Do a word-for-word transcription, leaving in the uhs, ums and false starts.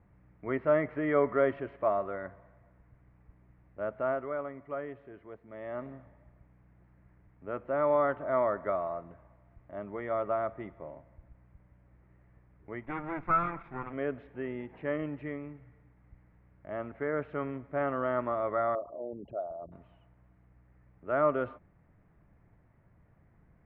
We thank Thee, O gracious Father, that Thy dwelling place is with men, that Thou art our God, and we are Thy people. We give Thee thanks that amidst the changing and fearsome panorama of our own times, Thou dost